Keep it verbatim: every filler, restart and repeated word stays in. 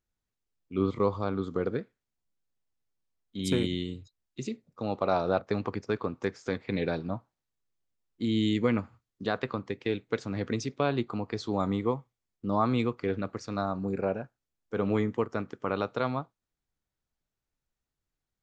luz roja, luz verde. Sí, Y, y sí, como para darte un poquito de contexto en general, ¿no? Y bueno, ya te conté que el personaje principal y como que su amigo, no amigo, que es una persona muy rara, pero muy importante para la trama,